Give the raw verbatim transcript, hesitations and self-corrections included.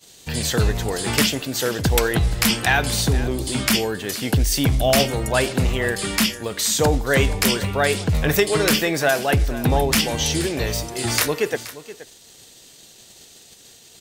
Conservatory, the kitchen conservatory, absolutely gorgeous. You can see all the light in here, looks so great, it was bright. And I think one of the things that I liked the most while shooting this is look at the, look at the